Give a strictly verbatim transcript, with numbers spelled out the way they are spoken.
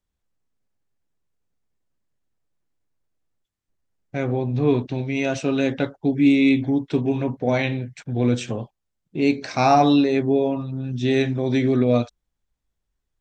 হ্যাঁ বন্ধু, তুমি আসলে একটা খুবই গুরুত্বপূর্ণ পয়েন্ট বলেছো। এই খাল এবং যে নদীগুলো আছে